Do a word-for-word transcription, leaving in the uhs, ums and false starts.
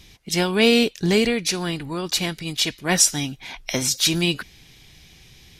Del Rey later joined World Championship Wrestling as Jimmy Green.